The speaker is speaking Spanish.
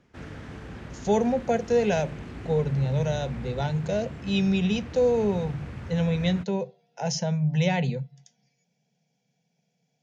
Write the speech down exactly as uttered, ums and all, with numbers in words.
Formo parte de la coordinadora de banca y milito en el movimiento asambleario.